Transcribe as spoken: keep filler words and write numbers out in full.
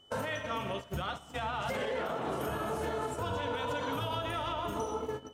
Te damos gracias.